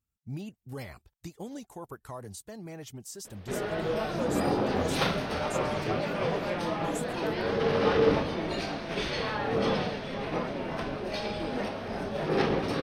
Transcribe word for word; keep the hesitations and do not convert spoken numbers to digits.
Meet Ramp, the only corporate card and spend management system designed to